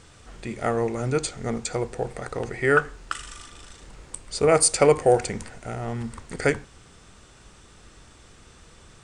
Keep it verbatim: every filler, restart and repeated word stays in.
the arrow landed. I'm going to teleport back over here. So that's teleporting. Um, okay.